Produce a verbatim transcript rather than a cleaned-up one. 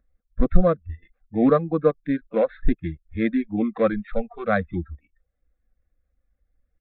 প্রথমার্ধে গৌরাঙ্গ দত্তের ক্রস থেকে হেডে গোল করেন শঙ্খ রায়চৌধুরী।